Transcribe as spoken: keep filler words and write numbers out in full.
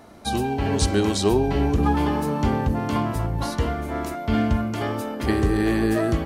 Os meus ouros que